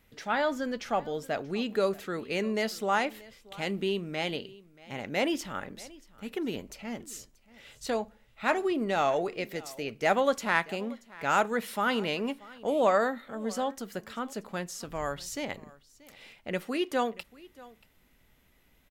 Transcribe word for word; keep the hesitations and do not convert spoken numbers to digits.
The trials and the troubles that we go through in this life can be many, and at many times, they can be intense. So how do we know if it's the devil attacking, God refining, or a result of the consequence of our sin? And if we don't